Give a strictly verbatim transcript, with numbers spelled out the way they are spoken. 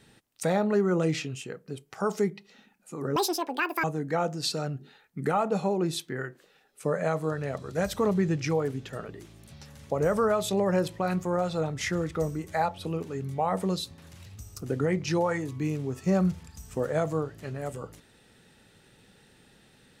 family relationship, this perfect relationship with God the Father, God the Son, God the Holy Spirit, forever and ever. That's going to be the joy of eternity. Whatever else the Lord has planned for us, and I'm sure it's going to be absolutely marvelous, the great joy is being with Him forever and ever.